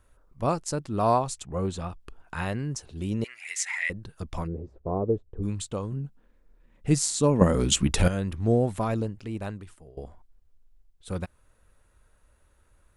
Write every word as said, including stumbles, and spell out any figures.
But at last rose up, and, leaning his head upon his father's tombstone, his sorrows returned more violently than before, so that